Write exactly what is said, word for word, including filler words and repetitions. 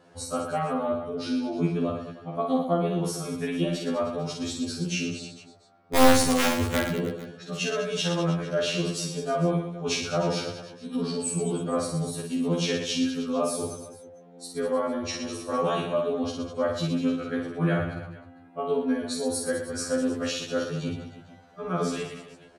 Стаканова тут же его выпила, а потом помянул своим приятелям о том, что с ней случилось. Он снова выходил, что вчера вечером она притащила к себе домой очень хорошее, и тут же уснула и проснулась среди ночи от чьих-то голосов. Сперва она ничего не разобрала и подумала, что в квартире идет какая-то гулянка. Подобное, к слову сказать, происходило почти каждый день. Она разлепила.